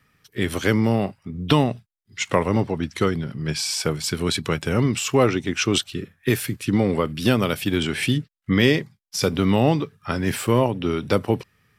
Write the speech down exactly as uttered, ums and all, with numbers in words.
est vraiment dans, je parle vraiment pour Bitcoin, mais ça, c'est vrai aussi pour Ethereum, soit j'ai quelque chose qui est effectivement, on va bien dans la philosophie, mais ça demande un effort de, d'appropriation